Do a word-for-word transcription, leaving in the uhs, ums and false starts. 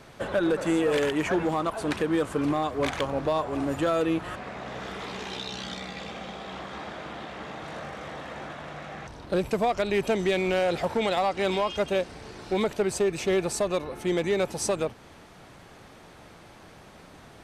التي يشوبها نقص كبير في الماء والكهرباء والمجاري. الاتفاق اللي تم بين الحكومة العراقية المؤقتة ومكتب السيد الشهيد الصدر في مدينة الصدر